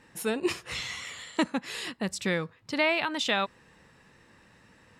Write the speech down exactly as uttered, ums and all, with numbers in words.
That's true. Today on the show,